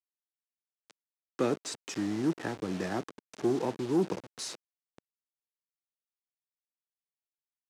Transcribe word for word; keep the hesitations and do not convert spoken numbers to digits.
But do you have a lab full of robots?